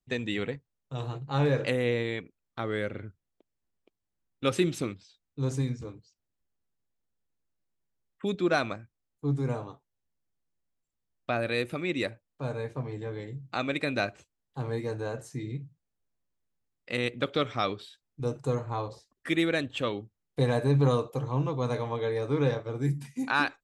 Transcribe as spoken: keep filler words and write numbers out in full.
entendible. Ajá. A ver, Eh, a ver, Los Simpsons, Los Simpsons, Futurama, Futurama, Padre de Familia, Padre de Familia, ok. American Dad, American Dad, sí. eh, Doctor House, Doctor House. Crib and Show. Espérate, pero Doctor House no cuenta como caricatura, ya perdiste. Ah,